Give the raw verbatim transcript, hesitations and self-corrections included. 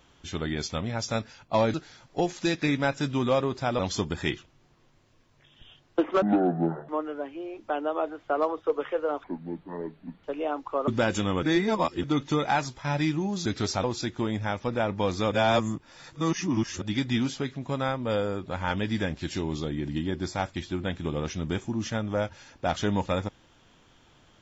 شورای اسلامی هستند. آقای افت قیمت دلار و طلا. صبح بخیر. بسم الله الرحمن الرحیم. بنده عرض سلام و صبح بخیر دارم خدمت همکاران. با جناب دکتر از پریروز دکتر سلاسک و این حرفا در بازار در شروع شد دیگه. دیروز فکر می‌کنم همه دیدن که چه اوضاعیه دیگه. یه عده صف کشیده بودن که دلاراشونو بفروشن و بخشای مختلف